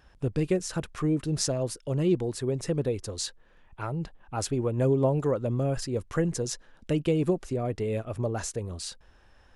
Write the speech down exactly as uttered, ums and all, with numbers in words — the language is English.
The bigots had proved themselves unable to intimidate us, and, as we were no longer at the mercy of printers, they gave up the idea of molesting us.